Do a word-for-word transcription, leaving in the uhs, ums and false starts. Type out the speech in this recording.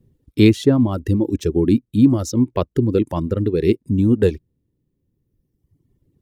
Asia മാധ്യമ ഉച്ചകോടി ഈ മാസം പത്ത് മുതൽ പന്ത്രണ്ട് വരെ ന്യൂഡൽഹി